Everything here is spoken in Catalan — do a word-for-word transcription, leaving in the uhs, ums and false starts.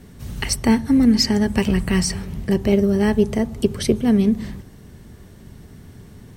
Està amenaçada per la caça, la pèrdua d'hàbitat i, possiblement,